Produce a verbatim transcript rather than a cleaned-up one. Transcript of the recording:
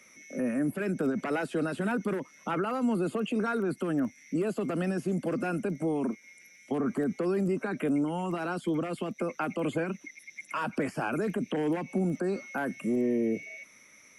eh, enfrente de Palacio Nacional. Pero hablábamos de Xóchitl Gálvez, Toño, y esto también es importante por, porque todo indica que no dará su brazo a, to- a torcer, a pesar de que todo apunte a que